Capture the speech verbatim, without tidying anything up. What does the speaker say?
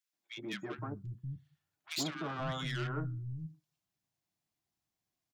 be different. We start our year